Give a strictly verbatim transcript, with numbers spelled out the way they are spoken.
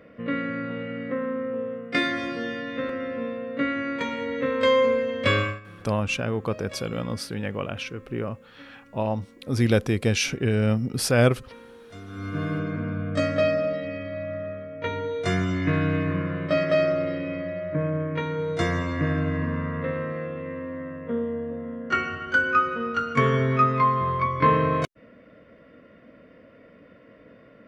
Talanságokat egyszerűen a szőnyeg alá söpri a, a, az illetékes ö, szerv.